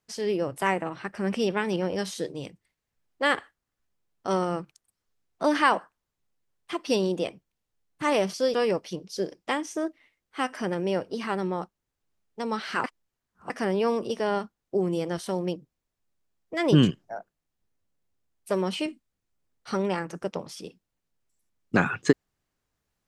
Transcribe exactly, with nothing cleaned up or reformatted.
是有在的哦，它可能可以让你用一个十年。那呃，二号它便宜一点，它也是说有品质，但是它可能没有一号那么那么好，它可能用一个五年的寿命。那你觉嗯，得怎么去衡量这个东西？那这